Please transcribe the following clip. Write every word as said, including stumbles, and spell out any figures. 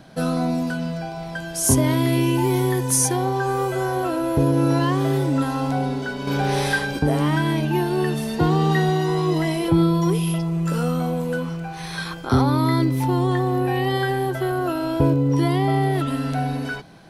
Don't say it's over, I know that you're far away, but we go on forever better.